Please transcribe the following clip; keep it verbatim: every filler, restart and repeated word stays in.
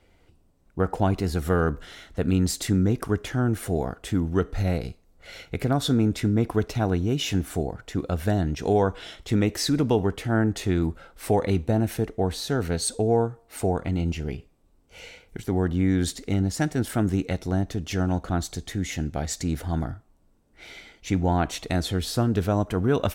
Requite is a verb that means to make return for, to repay. It can also mean to make retaliation for, to avenge, or to make suitable return to for a benefit or service or for an injury. Here's the word used in a sentence from the Atlanta Journal-Constitution by Steve Hummer. She watched as her son developed a real